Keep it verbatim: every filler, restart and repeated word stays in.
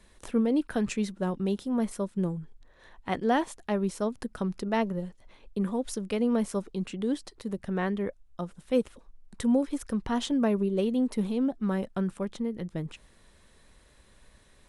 through many countries without making myself known. At last I resolved to come to Baghdad, in hopes of getting myself introduced to the commander of the faithful, to move his compassion by relating to him my unfortunate adventure.